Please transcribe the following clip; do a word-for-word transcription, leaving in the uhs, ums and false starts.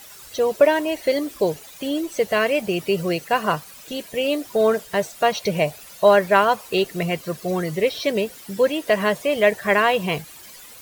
चोपड़ा ने फिल्म को तीन सितारे देते हुए कहा कि प्रेम कोण अस्पष्ट है और राव एक महत्वपूर्ण दृश्य में बुरी तरह से लड़खड़ाए हैं।